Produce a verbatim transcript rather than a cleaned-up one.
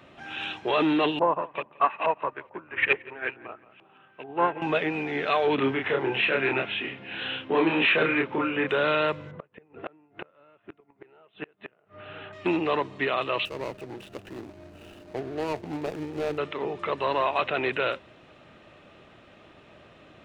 وأن الله قد أحاط بكل شيء علما. اللهم إني أعوذ بك من شر نفسي ومن شر كل دابة أنت آخذ بناصيتها إن ربي على صراط مستقيم. اللهم إنا ندعوك ضراعة نداء